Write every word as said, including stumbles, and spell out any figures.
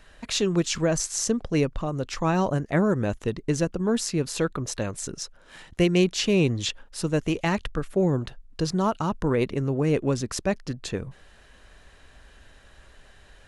Action which rests simply upon the trial and error method is at the mercy of circumstances. They may change so that the act performed does not operate in the way it was expected to.